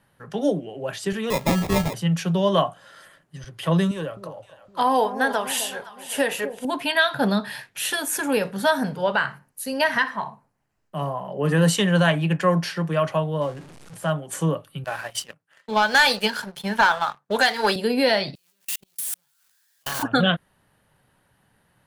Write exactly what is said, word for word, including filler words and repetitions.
不过我我其实有点担心海鲜吃多了，就是嘌呤有点高。哦，那倒是，确实。不过平常可能吃的次数也不算很多吧，所以应该还好。哦，我觉得限制在一个周吃不要超过三五次，应该还行。哇，那已经很频繁了。我感觉我一个月啊，那